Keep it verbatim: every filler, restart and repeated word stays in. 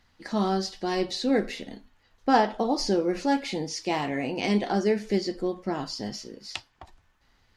caused by absorption, but also reflection scattering and other physical processes.